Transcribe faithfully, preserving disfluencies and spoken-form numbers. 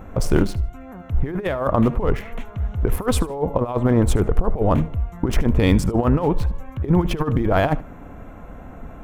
clusters. Here they are on the push. The first row allows me to insert the purple one, which contains the one note in whichever beat I act.